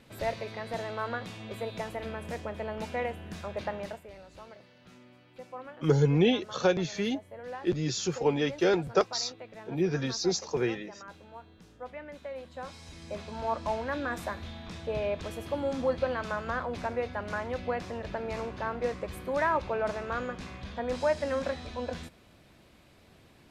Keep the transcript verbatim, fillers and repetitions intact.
Ser que el cáncer de mama es el cáncer más frecuente en las mujeres, aunque también reciben los hombres. مهني خليفي اللي يسفرني كان دقس ندلسن تقبيليت. Propiamente dicho, el tumor o una masa que pues es como un bulto en la mama, un cambio de tamaño, puede tener también un cambio de textura o color de mama. También puede tener un, un